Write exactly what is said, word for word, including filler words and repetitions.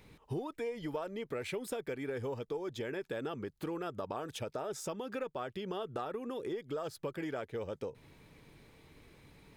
હું તે યુવાનની પ્રશંસા કરી રહ્યો હતો જેણે તેના મિત્રોના દબાણ છતાં સમગ્ર પાર્ટીમાં દારૂનો એક ગ્લાસ પકડી રાખ્યો હતો.